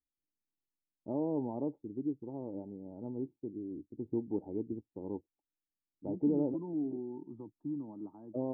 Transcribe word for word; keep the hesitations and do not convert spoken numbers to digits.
اه ما اعرفش الفيديو بصراحه، يعني انا ماليش في الفوتوشوب والحاجات دي، بستغرب بعد كده. ممكن لا لا. يكونوا ظابطينه ولا حاجة. اه